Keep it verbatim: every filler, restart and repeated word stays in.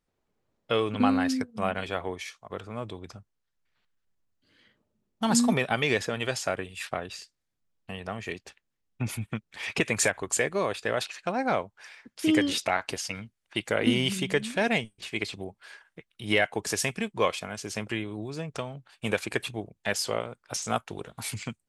Ou no Manais, que é Hum, laranja roxo. Agora eu tô na dúvida. Não, mas hum. combina. Amiga, esse é o aniversário, a gente faz. A gente dá um jeito. Que tem que ser a cor que você gosta. Eu acho que fica legal. Fica Sim. destaque, assim. Fica, e fica Uhum. diferente. Fica tipo. E é a cor que você sempre gosta, né? Você sempre usa, então ainda fica tipo. É sua assinatura.